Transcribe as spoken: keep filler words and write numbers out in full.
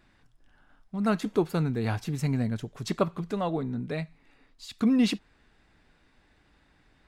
어, 나 집도 없었는데 야 집이 생기니까 좋고 집값 급등하고 있는데 금리 십